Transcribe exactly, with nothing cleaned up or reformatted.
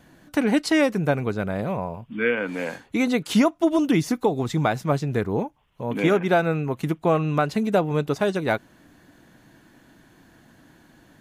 사태를 해체해야 된다는 거잖아요. 네, 네. 이게 이제 기업 부분도 있을 거고 지금 말씀하신 대로 어, 네. 기업이라는 뭐 기득권만 챙기다 보면 또 사회적 약